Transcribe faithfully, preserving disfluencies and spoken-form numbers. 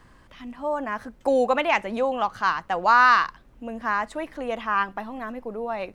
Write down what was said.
ทันโทษนะคือกูก็ไม่ได้อยากจะยุ่งหรอกค่ะแต่ว่ามึงคะช่วยเคลียร์ทางไปห้องน้ำให้กูด้วย